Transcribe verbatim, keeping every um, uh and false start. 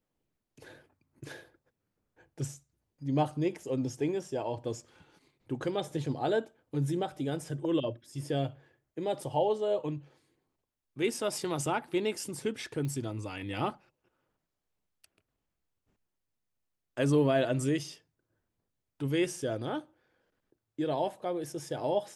Das, die macht nichts und das Ding ist ja auch, dass du kümmerst dich um alles und sie macht die ganze Zeit Urlaub. Sie ist ja immer zu Hause und weißt du, was ich immer sag? Wenigstens hübsch könnte sie dann sein, ja? Also, weil an sich, du weißt ja, ne? Ihre Aufgabe ist es ja auch,